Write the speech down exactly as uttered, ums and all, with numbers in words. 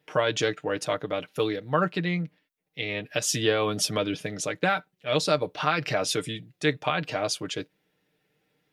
project where I talk about affiliate marketing and S E O and some other things like that. I also have a podcast. So if you dig podcasts, which I